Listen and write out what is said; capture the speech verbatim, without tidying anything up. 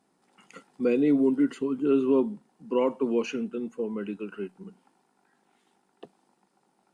Many wounded soldiers were brought to Washington for medical treatment.